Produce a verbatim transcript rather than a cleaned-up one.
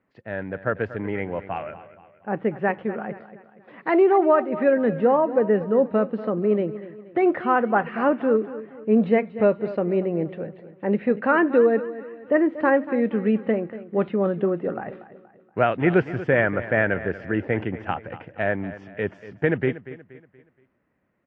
and the purpose and meaning will follow. That's exactly right. And you know what? If you're in a job where there's no purpose or meaning, think hard about how to inject purpose or meaning into it. And if you can't do it, then it's time for you to rethink what you want to do with your life. Well, needless to say, I'm a fan of this rethinking topic, and it's been a big